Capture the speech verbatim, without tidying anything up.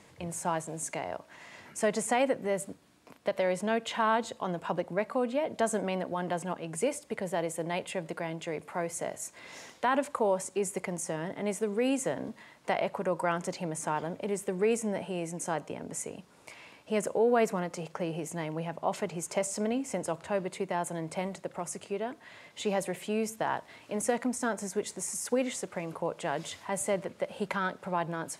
in size and scale. So to say that there's that there is no charge on the public record yet doesn't mean that one does not exist, because that is the nature of the grand jury process. That, of course, is the concern and is the reason that Ecuador granted him asylum. It is the reason that he is inside the embassy. He has always wanted to clear his name. We have offered his testimony since October two thousand ten to the prosecutor. She has refused that in circumstances which the Swedish Supreme Court judge has said that, that he can't provide an answer